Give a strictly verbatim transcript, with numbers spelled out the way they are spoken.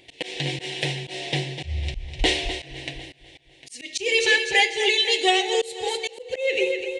Звечір има предволilni govor v spodnji koprivi.